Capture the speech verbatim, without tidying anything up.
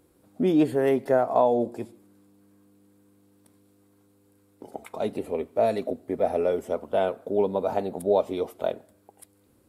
Viikisreikä auki. Kaikissa oli päällikuppi vähän löysää, kun tää kuulemma vähän niinku vuosi jostain